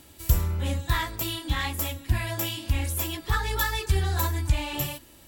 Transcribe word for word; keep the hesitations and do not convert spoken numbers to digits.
With laughing eyes and curly hair, singing Polly Wolly Doodle all the day.